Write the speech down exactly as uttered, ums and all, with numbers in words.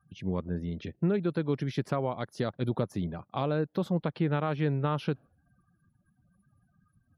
Widzimy ładne zdjęcie. No i do tego oczywiście cała akcja edukacyjna. Ale to są takie na razie nasze